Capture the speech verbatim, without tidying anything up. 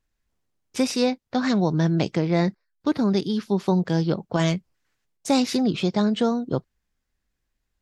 这些都和我们每个人不同的依附风格有关。在心理学当中有